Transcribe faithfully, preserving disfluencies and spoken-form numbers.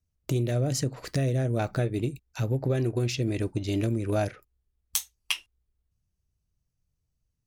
tindabaase kukutahira aha rwakabiri ahabw'okuba nibwo nshemereire kugyenda omu irwariro.